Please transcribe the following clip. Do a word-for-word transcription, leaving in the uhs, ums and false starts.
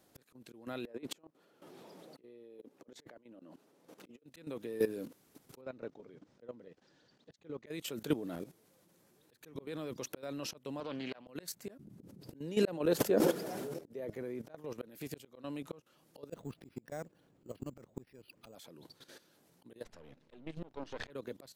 es que un tribunal le ha dicho, eh, por ese camino no. Y yo entiendo que puedan recurrir, pero hombre, es que lo que ha dicho el tribunal es que el gobierno de Cospedal no se ha tomado ni la molestia, ni la molestia de acreditar los beneficios económicos o de justificar los no perjuicios a la salud. Hombre, ya está bien. El mismo consejero que, pas